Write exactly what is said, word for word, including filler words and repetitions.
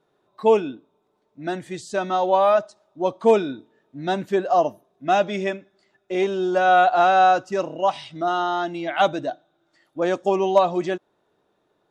كل من في السماوات وكل من في الأرض ما بهم إلا آتي الرحمن عبدا. ويقول الله جل